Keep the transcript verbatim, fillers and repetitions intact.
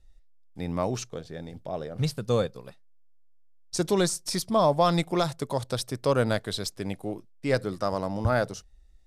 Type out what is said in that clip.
niin mä uskoin siihen niin paljon. Mistä toi tuli? Se tuli, siis mä oon vaan niinku lähtökohtaisesti todennäköisesti niinku tietyllä tavalla mun ajatus